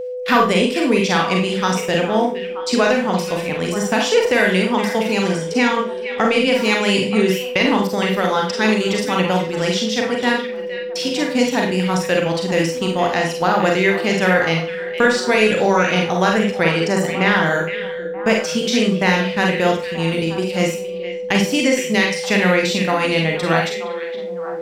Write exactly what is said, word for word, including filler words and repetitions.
how they can reach out and be hospitable to other homeschool families, especially if there are new homeschool families in town, or maybe a family who's been homeschooling for a long time and you just want to build a relationship with them. Teach your kids how to be hospitable to those people as well. Whether your kids are in first grade or in eleventh grade, it doesn't matter. But teaching them how to build community, because I see this next generation going in a direction